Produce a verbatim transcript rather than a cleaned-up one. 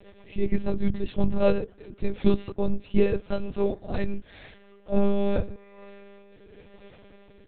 hier geht es halt üblich runter, den Fluss, und hier ist dann so ein, äh,